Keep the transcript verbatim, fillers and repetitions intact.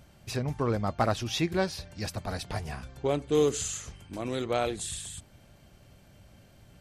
en un problema para sus siglas y hasta para España. ¿Cuántos Manuel Valls